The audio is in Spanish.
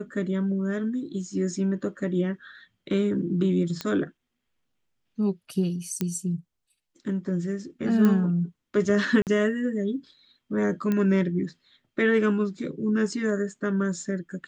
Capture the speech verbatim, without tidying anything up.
tocaría mudarme y sí o sí me tocaría eh, vivir sola. Ok, sí, sí. Entonces, eso, Ah, pues ya, ya desde ahí me da como nervios. Pero digamos que una ciudad está más cerca